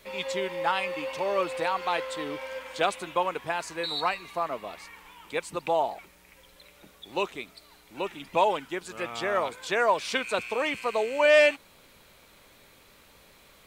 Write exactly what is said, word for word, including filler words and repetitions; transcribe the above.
eighty-two ninety. Toros down by two. Justin Bowen to pass it in right in front of us. Gets the ball. Looking, looking. Bowen gives it to uh. Gerald. Gerald shoots a three for the win.